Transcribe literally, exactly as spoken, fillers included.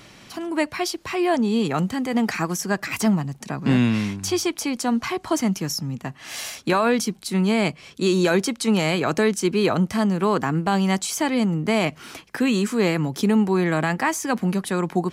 천구백팔십팔 년이 연탄되는 가구 수가 가장 많았더라고요. 음. 칠십칠 점 팔 퍼센트였습니다. 열 집 중에 이 열 집 중에 여덟 집이 연탄으로 난방이나 취사를 했는데 그 이후에 뭐 기름 보일러랑 가스가 본격적으로 보급